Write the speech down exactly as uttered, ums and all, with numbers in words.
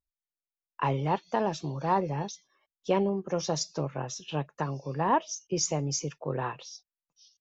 Al llarg de les muralles hi ha nombroses torres rectangulars i semicirculars.